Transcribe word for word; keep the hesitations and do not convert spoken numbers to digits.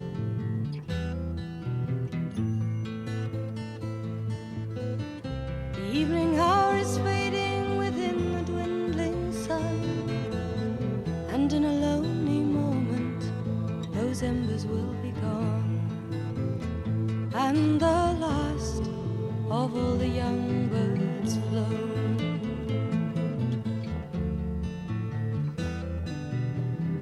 The evening hour is fading within the dwindling sun, and in a lonely moment those embers will be gone, and the last of all the young birds flown.